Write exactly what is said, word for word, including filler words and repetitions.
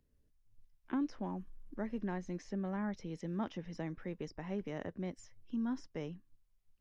Antoine, recognizing similarities in much of his own previous behavior, admits he must be.